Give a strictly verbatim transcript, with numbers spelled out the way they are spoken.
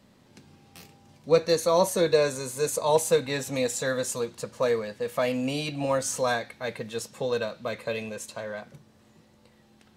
What this also does is this also gives me a service loop to play with. If I need more slack, I could just pull it up by cutting this tie wrap.